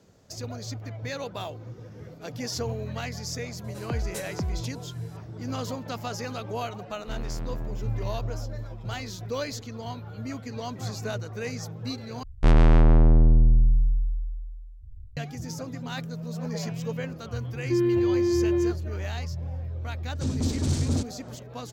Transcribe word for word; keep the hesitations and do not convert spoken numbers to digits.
Esse é o município de Perobal. Aqui são mais de seis milhões de reais investidos e nós vamos estar fazendo agora no Paraná, nesse novo conjunto de obras, mais dois mil quilômetros de estrada, três bilhões. Aquisição de máquinas nos municípios. O governo está dando três milhões e setecentos mil reais para cada município, que os municípios possam